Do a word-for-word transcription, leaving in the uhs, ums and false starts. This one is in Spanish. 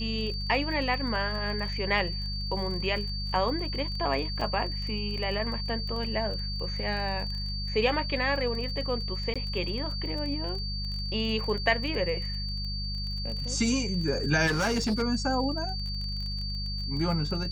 si hay una alarma nacional o mundial, ¿a dónde cresta vaya a escapar si la alarma está en todos lados? O sea, sería más que nada reunirte con tus seres queridos, creo yo, y juntar víveres. ¿Cachai? Sí, la verdad yo siempre he pensado una, vivo en el sur de